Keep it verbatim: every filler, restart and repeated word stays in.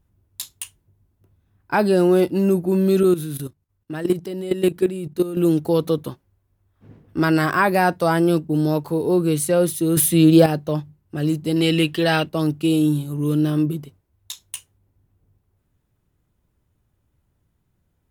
A ga-enwe nnukwu mmiri ozuzo malite n'elekere itoolu nke ụtụtụ, mana a ga-atụ anya okpomọkụ ogo Celsius iri atọ malite n'elekere atọ nke ehihie ruo na mgbede.